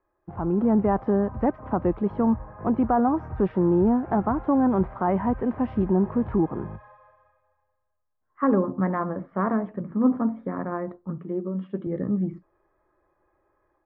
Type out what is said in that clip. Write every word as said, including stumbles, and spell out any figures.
Familienwerte, Selbstverwirklichung und die Balance zwischen Nähe, Erwartungen und Freiheit in verschiedenen Kulturen. Hallo, mein Name ist Sarah, ich bin fünfundzwanzig Jahre alt und lebe und studiere in Wiesbaden.